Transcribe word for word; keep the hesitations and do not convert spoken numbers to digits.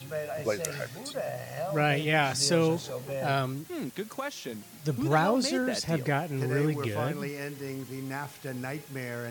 But I say, who the hell right, yeah. So, so um, hmm, good question. The who browsers the have gotten Today really we're good. Finally ending the NAFTA nightmare.